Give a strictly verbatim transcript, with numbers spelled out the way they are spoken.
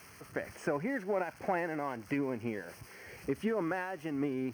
Perfect. So here's what I'm planning on doing here. If you imagine me